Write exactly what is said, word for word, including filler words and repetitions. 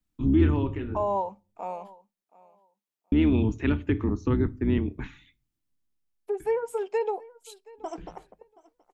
كبير هو كده. اه اه. نيمو، مستحيل افتكره بس هو جبت نيمو. ازاي وصلت له؟